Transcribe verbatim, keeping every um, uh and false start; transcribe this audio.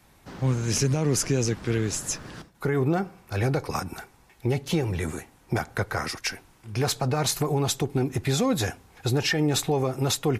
Если на русский язык перевести. Крыўдна, але дакладна. Някемлівы, мякка кажучы. Для спадарства ў наступным эпізодзе значэнне слова настолькі